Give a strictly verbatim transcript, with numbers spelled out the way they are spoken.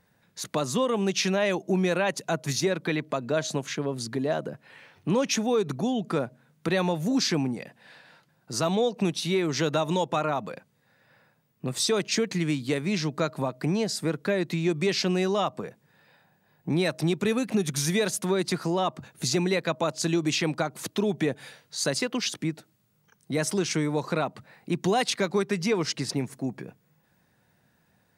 С позором начинаю умирать от в зеркале погаснувшего взгляда. Ночь воет гулко прямо в уши мне. Замолкнуть ей уже давно пора бы. Но все отчетливее я вижу, как в окне сверкают ее бешеные лапы. Нет, не привыкнуть к зверству этих лап, в земле копаться любящим, как в трупе. Сосед уж спит. Я слышу его храп и плач какой-то девушки с ним вкупе.